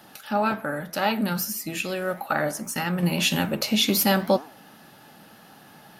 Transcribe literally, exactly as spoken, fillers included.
However, diagnosis usually requires examination of a tissue sample